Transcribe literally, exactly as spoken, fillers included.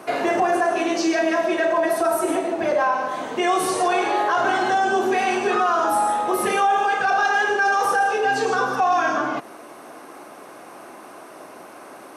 Depois daquele dia, minha filha começou a se recuperar. Deus foi abrandando o vento, irmãos. O Senhor foi trabalhando na nossa vida de uma forma.